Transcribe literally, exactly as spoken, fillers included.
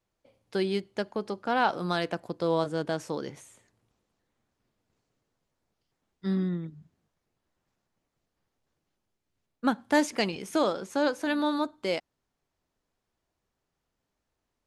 と言ったことから生まれたことわざだそうです。うん。まあ確かに、そう、そ、それも思って、